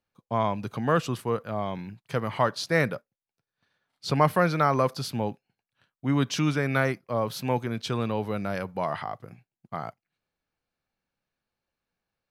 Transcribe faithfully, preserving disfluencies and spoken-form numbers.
um, the commercials for um, Kevin Hart's stand-up. So my friends and I love to smoke. We would choose a night of smoking and chilling over a night of bar hopping. All right.